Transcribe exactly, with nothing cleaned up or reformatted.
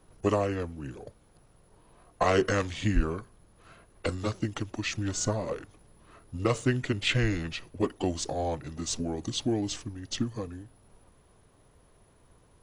But I am real. I am here, and nothing can push me aside. Nothing can change what goes on in this world. This world is for me too, honey.